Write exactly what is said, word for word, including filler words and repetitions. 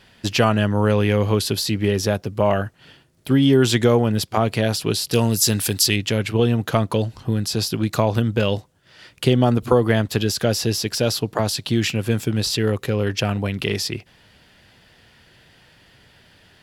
This is John Amarillo, host of C B A's At the Bar. Three years ago, when this podcast was still in its infancy, Judge William Kunkel, who insisted we call him Bill, came on the program to discuss his successful prosecution of infamous serial killer John Wayne Gacy.